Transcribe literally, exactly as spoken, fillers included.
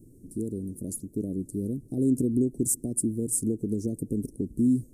rutiere, în infrastructura rutieră, ale între blocuri, spații verzi, locuri de joacă pentru copii,